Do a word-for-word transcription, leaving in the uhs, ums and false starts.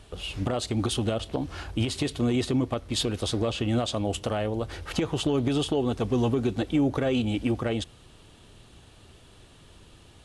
с братским государством. Естественно, если мы подписывали это соглашение, нас оно устраивало. В тех условиях, безусловно, это было выгодно и Украине, и украинским.